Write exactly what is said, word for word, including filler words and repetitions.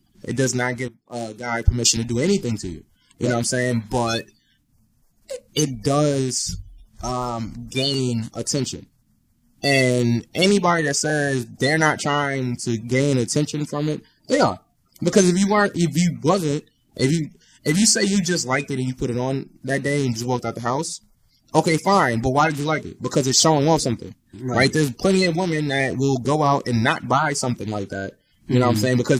It does not give a guy permission to do anything to you. You know what I'm saying? But it does um, gain attention. And anybody that says they're not trying to gain attention from it, they are. Because if you weren't, if you wasn't, if you if you say you just liked it and you put it on that day and just walked out the house, okay, fine. But why did you like it? Because it's showing off something, right? right? There's plenty of women that will go out and not buy something like that. You know mm-hmm. what I'm saying? Because